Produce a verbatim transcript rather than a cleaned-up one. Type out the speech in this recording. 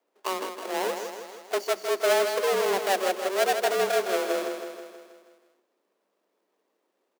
En res, que se substitueixi l'anomenat la primera per la rebuda.